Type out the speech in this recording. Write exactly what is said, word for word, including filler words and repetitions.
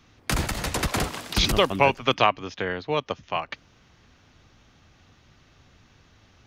They're both at the top of the stairs. What the fuck?